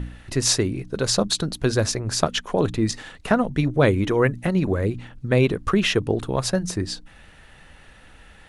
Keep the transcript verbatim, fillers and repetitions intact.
To see that a substance possessing such qualities cannot be weighed or in any way made appreciable to our senses.